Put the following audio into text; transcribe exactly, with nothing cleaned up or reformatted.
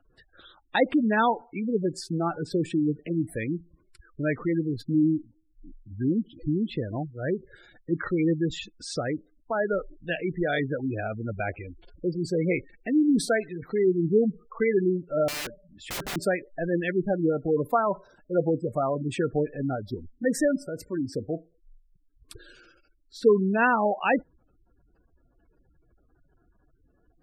I can now, even if it's not associated with anything, when I created this new Zoom new channel, right, it created this site by the, the A P Is that we have in the back end. Basically saying, hey, any new site is created in Zoom, create a new uh, SharePoint site, and then every time you upload a file, it uploads the file into SharePoint and not Zoom. Makes sense? That's pretty simple. So now I